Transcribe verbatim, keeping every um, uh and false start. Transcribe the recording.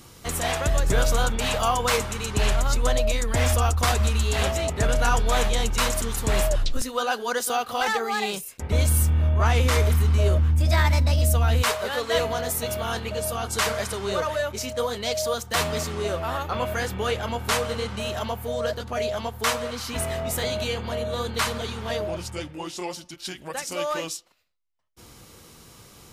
Girls love me, always get it in. She wanna get ring, so I call Gideon. There was not one young G, two twins. Pussy wet like water, so I call Durian. This right here is the deal. Teach y'all that nigga, so I hit a Khalil, one of six, my nigga, so I took her as the wheel. If she throwing next to a stack, then she will. I'm a fresh boy, I'm a fool in the D. I'm a fool at the party, I'm a fool in the sheets. You say you getting money, little nigga, no you ain't. Want a steak boy, so I shit the chick, right to say cuss.